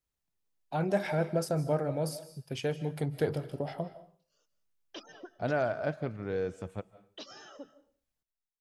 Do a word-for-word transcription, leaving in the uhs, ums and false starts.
عندك حاجات مثلا بره مصر انت شايف ممكن تقدر تروحها؟ انا اخر سفر